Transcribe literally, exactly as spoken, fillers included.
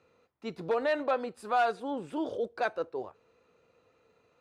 תתבונן במצווה הזו, זו חוקת התורה.